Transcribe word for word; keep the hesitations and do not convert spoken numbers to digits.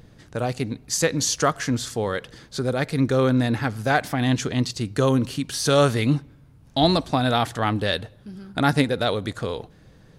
that I can set instructions for it so that I can go and then have that financial entity go and keep serving on the planet after I'm dead. Mm-hmm. And I think that that would be cool.